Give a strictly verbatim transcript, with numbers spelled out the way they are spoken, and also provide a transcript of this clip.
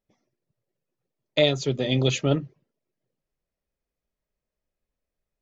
answered the Englishman.